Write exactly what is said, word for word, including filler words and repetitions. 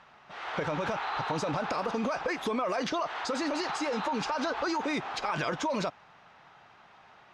快看快看，他方向盘打得很快，哎，左面来车了，小心小心，见缝插针，哎呦嘿，差点撞上。